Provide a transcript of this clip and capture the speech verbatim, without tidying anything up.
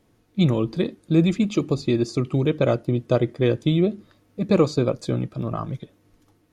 Inoltre, l'edificio possiede strutture per attività ricreative e per osservazioni panoramiche.